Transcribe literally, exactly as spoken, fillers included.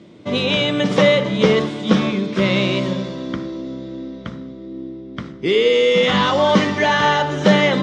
Him and said, yes, you can. Yeah, I want to drive the